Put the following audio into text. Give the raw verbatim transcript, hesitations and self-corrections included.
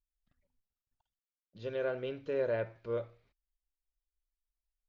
Generalmente rap.